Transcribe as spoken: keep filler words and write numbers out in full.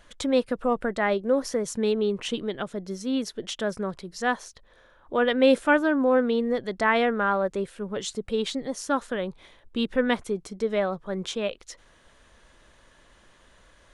To make a proper diagnosis may mean treatment of a disease which does not exist, or it may furthermore mean that the dire malady from which the patient is suffering be permitted to develop unchecked.